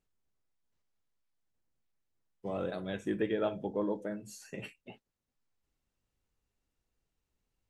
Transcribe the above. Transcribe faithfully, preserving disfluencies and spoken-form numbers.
Bueno, déjame decirte que tampoco lo pensé.